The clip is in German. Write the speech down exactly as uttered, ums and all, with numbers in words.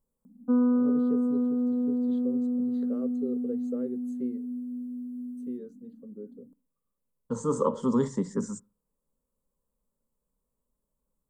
Da habe ich jetzt eine fünfzig fünfzig Chance und ich rate oder ich sage C. C ist nicht von Goethe. Das ist absolut richtig. Es ist